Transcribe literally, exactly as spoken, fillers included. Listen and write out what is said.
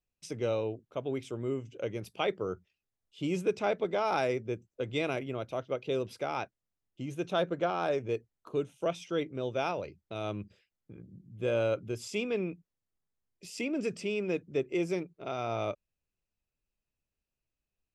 ago, a couple weeks removed against Piper. He's the type of guy that, again, I, you know, I talked about Caleb Scott. He's the type of guy that could frustrate Mill Valley. Um, the, the Seaman, Seaman's a team that, that isn't, uh,